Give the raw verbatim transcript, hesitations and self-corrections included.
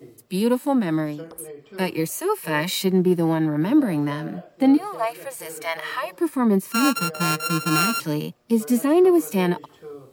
Beautiful memories. But your sofa shouldn't be the one remembering them. The new life-resistant, high-performance furniture product from Ashley is designed to withstand